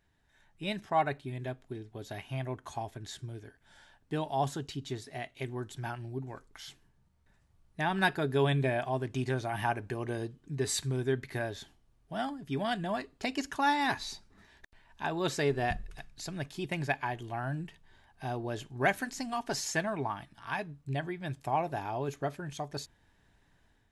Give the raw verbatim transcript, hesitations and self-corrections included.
The end product you end up with was a handled coffin smoother. Bill also teaches at Edwards Mountain Woodworks. Now, I'm not going to go into all the details on how to build a, the smoother because, well, if you want to know it, take his class. I will say that some of the key things that I learned uh, was referencing off a center line. I'd never even thought of that. I always referenced off the...